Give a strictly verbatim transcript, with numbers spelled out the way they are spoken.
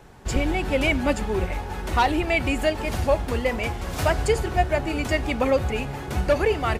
झेलने के लिए मजबूर है। हाल ही में डीजल के थोक मूल्य में पच्चीस रुपए प्रति लीटर की बढ़ोतरी दोहरी मार